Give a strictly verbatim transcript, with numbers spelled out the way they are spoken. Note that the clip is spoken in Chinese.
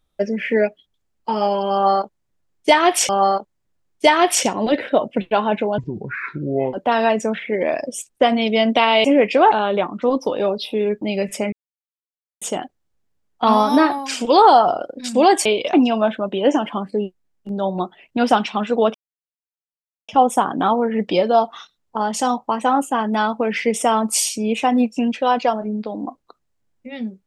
就是呃加强呃加强的课，不知道它中文怎么说，大概就是在那边待潜水之外，呃两周左右去那个潜潜。哦、呃，那除了、嗯、除了潜，你有没有什么别的想尝试运动吗？你有想尝试过跳伞呐、啊，或者是别的呃像滑翔伞呐、啊，或者是像骑山地自行车啊这样的运动吗？运